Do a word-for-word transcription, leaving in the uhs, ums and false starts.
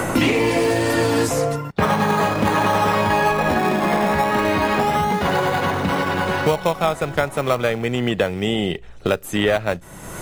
News.หัวข้อข่าวสำคัญสำหรับแรงมื้อนี้มีดังนี้รัสเซียหัด